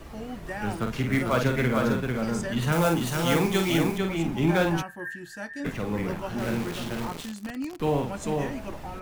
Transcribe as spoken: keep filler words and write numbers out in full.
그래서 깊이 빠져들어가는 이상한 이용적인 이용적인 인간 경험을 한다는 것이다. 또 또